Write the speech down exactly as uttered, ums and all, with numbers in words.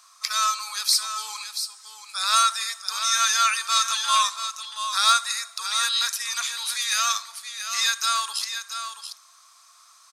كانوا يفسقون. فهذه الدنيا يا عباد الله، هذه الدنيا التي نحن فيها هي دار